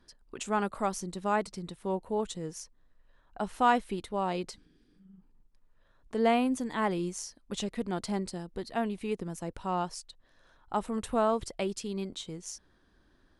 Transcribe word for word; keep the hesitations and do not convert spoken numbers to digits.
which ran across and divided into four quarters, of five feet wide. The lanes and alleys, which I could not enter, but only viewed them as I passed, are from twelve to eighteen inches.